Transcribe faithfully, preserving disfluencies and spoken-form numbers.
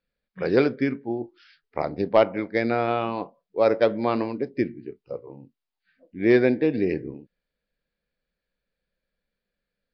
ప్రజల తీర్పు ప్రాంతీయ పార్టీలకైనా వారికి అభిమానం ఉంటే తీర్పు చెప్తారు, లేదంటే లేదు.